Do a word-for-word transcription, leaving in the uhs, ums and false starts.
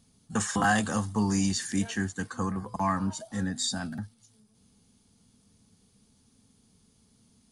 The flag of Belize features the coat of arms in its center.